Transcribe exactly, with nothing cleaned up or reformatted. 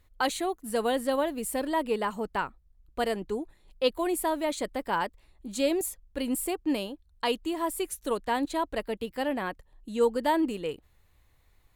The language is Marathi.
अशोक जवळजवळ विसरला गेला होता, परंतु एकोणिसाव्या शतकात जेम्स प्रिन्सेपने ऐतिहासिक स्त्रोतांच्या प्रकटीकरणात योगदान दिले.